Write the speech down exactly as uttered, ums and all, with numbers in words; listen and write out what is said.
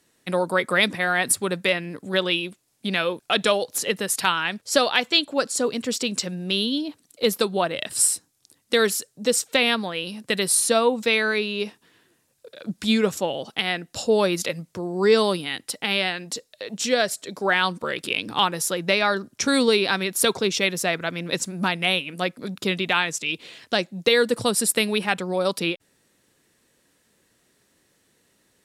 and or great-grandparents would have been really, you know, adults at this time. So I think what's so interesting to me is the what ifs. There's this family that is so very beautiful and poised and brilliant and just groundbreaking, honestly. They are truly, I mean, it's so cliche to say, but I mean, it's my name, like Kennedy Dynasty. Like, they're the closest thing we had to royalty.